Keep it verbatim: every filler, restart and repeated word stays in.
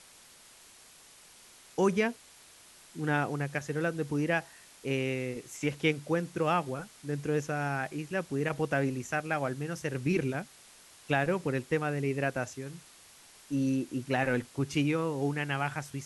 olla, una, una cacerola donde pudiera, eh, si es que encuentro agua dentro de esa isla, pudiera potabilizarla o al menos hervirla, claro, por el tema de la hidratación. Y, y claro, el cuchillo o una navaja suiza